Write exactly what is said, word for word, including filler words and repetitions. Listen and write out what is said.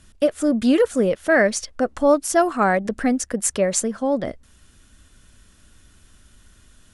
It flew beautifully at first, but pulled so hard the prince could scarcely hold it.